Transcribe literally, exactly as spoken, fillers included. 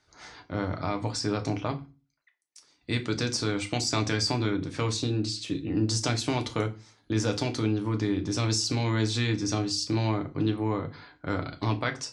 euh, à avoir ces attentes-là. Et peut-être, euh, je pense que c'est intéressant de, de faire aussi une, une distinction entre les attentes au niveau des, des investissements E S G et des investissements euh, au niveau euh, euh, impact.